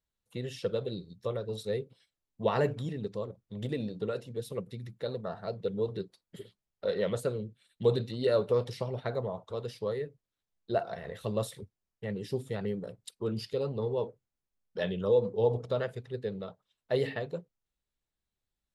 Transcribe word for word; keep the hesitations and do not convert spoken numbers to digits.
تفكير الشباب اللي طالع ده ازاي، وعلى الجيل اللي طالع، الجيل اللي دلوقتي مثلا لما بتيجي تتكلم مع حد لمده، يعني مثلا مده دقيقه، او تقعد تشرح له حاجه معقده شويه، لا يعني خلص له. يعني شوف يعني، والمشكله ان هو يعني اللي هو هو مقتنع فكره ان اي حاجه